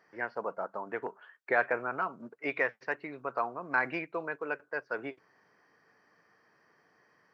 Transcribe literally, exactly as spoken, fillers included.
बढ़िया सा बताता हूँ। देखो, क्या करना ना, एक ऐसा चीज़ बताऊँगा, मैगी तो मेरे को लगता है सभी